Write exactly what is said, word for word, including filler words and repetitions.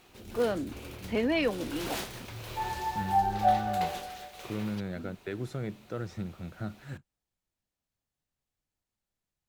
조금 대회용인 것 같아. 음, 그러면은 약간 내구성이 떨어지는 건가?